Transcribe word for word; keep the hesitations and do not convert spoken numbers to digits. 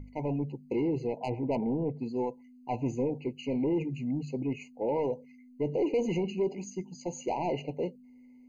ficava muito presa a julgamentos ou a visão que eu tinha mesmo de mim sobre a escola, e até às vezes gente de outros ciclos sociais, que até